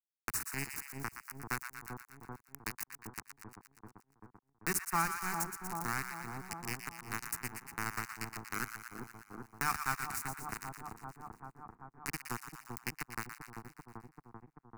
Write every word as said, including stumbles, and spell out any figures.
This part, right, now having